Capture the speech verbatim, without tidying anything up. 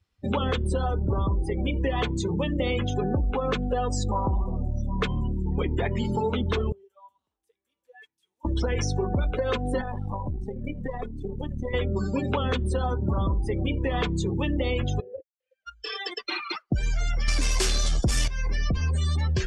Words alone take me back to an age when the world felt small. Way back before we blew it all. Take me back to a place where I felt at home. Take me back to a day when we weren't alone. Take me back to an age when